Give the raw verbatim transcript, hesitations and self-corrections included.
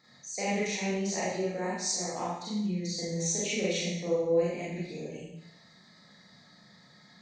Standard Chinese ideographs are often used in this situation to avoid ambiguity.